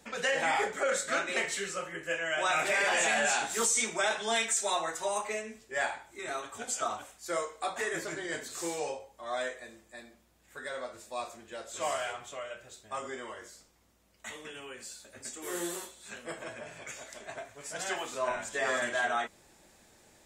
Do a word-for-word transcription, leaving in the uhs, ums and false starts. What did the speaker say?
But then yeah. you can post good Maybe. pictures of your dinner at web captions. Yeah, yeah, yeah. You'll see web links while we're talking. Yeah. You know, cool stuff. So, update is something that's cool, alright, and, and forget about this Flotsam and Jetsam. Sorry, I'm sorry, that pissed me off. Ugly noise. Ugly noise. In stores. What's that? Still was arms down that I